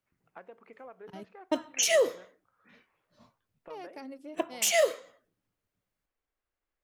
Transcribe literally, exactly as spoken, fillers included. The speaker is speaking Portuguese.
Até porque calabresa acho que é carne vermelha, né? É, carne vermelha.